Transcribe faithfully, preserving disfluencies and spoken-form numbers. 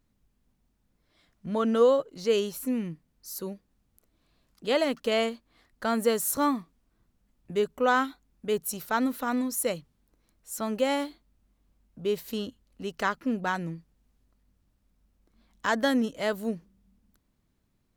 Mono jeisum su. Gelɛkɛ kanzɛ srɔ́ beklwa beti fanu-fanu sɛ sɔ́ŋgɛ befi lika kɔ́ŋgba nu. Adam ni Ɛvu